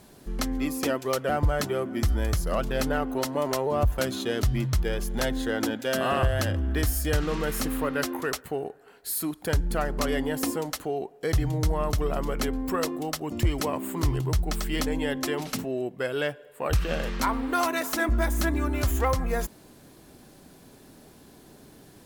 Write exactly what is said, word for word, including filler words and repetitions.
This your brother, mind your business. All the now come mama waffle share beat test. Nature and uh, this year no mercy for the cripple. Suit and tie by any simple. Eddie Muan will I'm at the prayer go go to one from me, but go fear in your dimple. Belle, for that. I'm not the same person you knew from yesterday.